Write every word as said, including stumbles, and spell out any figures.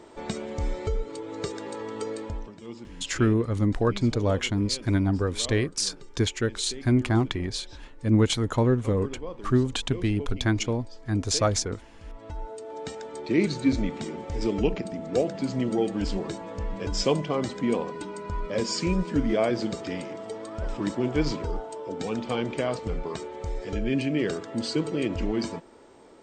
It's true of important elections in a number of states, districts, and counties in which the colored vote proved to be potential and decisive. Dave's Disney View is a look at the Walt Disney World Resort and sometimes beyond, as seen through the eyes of Dave, a frequent visitor, a one-time cast member, and an engineer who simply enjoys the